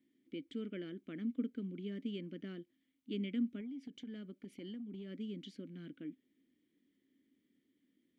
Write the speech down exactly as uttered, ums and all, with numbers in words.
பெற்றோர்களால் பணம் கொடுக்க முடியாது என்பதால் என்னிடம் பள்ளி சுற்றுலாவுக்கு செல்ல முடியாது என்று சொன்னார்கள்.